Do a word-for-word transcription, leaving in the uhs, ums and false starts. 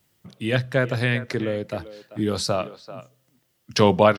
iäkkäitä henkilöitä, jossa Joe Biden